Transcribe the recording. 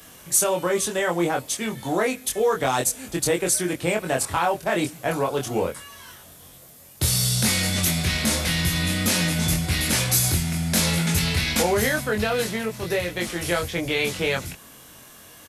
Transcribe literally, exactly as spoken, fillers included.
Celebration there, and we have two great tour guides to take us through the camp, and that's Kyle Petty and Rutledge Wood. Well, we're here for another beautiful day at Victory Junction Gang Camp.